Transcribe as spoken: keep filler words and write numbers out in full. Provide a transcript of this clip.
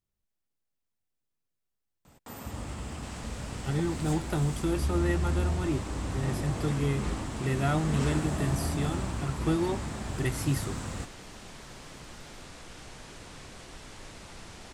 A mí me gusta mucho eso de matar o morir. Eh, siento que le da un nivel de tensión al juego preciso.